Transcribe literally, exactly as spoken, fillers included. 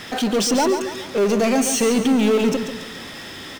কি করছিলাম, এই যে দেখেন সেই টু ইউএলই